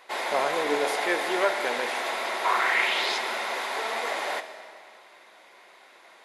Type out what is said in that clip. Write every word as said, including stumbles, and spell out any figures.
Páhnu dneska jezdí vlakem ještě.